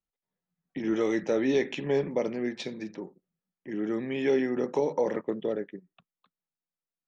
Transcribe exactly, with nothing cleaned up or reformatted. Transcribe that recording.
Hirurogeita bi ekimen barnebiltzen ditu, hirurehun milioi euroko aurrekontuarekin.